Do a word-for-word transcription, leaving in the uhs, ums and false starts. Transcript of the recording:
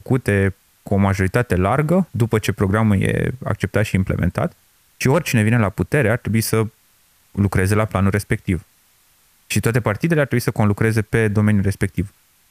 făcute cu o majoritate largă, după ce programul e acceptat și implementat, și oricine vine la putere ar trebui să lucreze la planul respectiv. Și toate partidele ar trebui să conlucreze pe domeniul respectiv.